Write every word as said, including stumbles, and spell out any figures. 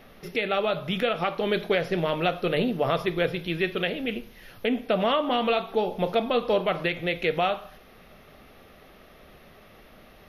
इसके अलावा दीगर खातों में कोई ऐसे मामला तो नहीं, वहां से कोई ऐसी चीजें तो नहीं मिली। इन तमाम मामला को मुकम्मल तौर पर देखने के बाद